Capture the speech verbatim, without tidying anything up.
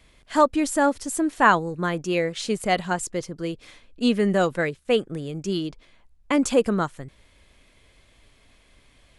"Help yourself to some fowl, my dear," she said hospitably, even though very faintly indeed, "and take a muffin."